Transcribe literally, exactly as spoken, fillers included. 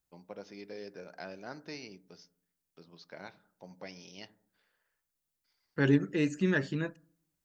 Son para seguir ade- adelante y pues, pues buscar compañía. Pero im- es que imagínate.